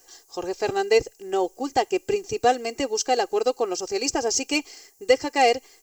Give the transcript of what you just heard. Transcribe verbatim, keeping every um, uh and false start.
Jorge Fernández no oculta que principalmente busca el acuerdo con los socialistas, así que deja caer